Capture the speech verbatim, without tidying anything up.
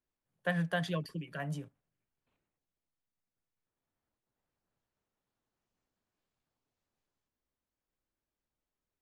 但是但是要处理干净。